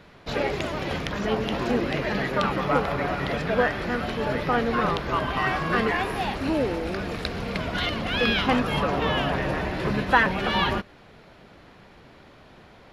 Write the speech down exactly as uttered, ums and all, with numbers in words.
And they redo it and it's something that worked out to the final mark. And it's small in pencil on the back of